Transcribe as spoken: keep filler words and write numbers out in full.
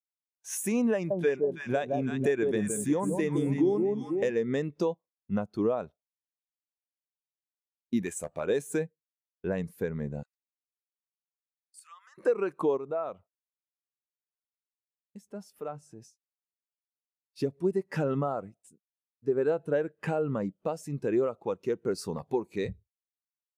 sin la, inter la intervención de ningún elemento natural. Y desaparece la enfermedad. Solamente recordar estas frases ya puede calmar, deberá traer calma y paz interior a cualquier persona. ¿Por qué?